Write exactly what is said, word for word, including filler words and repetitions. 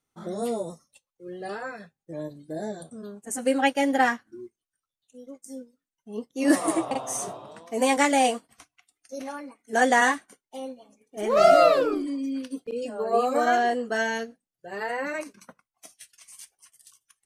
Oh. Wala. Wala. Hmm. Sasabihin mo kay Kendra. Thank you. Thank you. Next. Sino yung galing? Si Lola. Lola? Ellen. Ellen. Ibon. Bag. Bag.